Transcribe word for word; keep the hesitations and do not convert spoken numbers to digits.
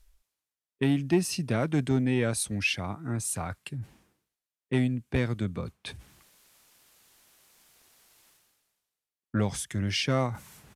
Et il décida de donner à son chat un sac et une paire de bottes. Lorsque le chat